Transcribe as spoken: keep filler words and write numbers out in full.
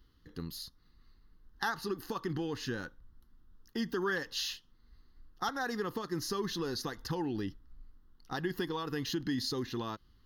victims. Absolute fucking bullshit. Eat the rich. I'm not even a fucking socialist, like totally. I do think a lot of things should be socialized.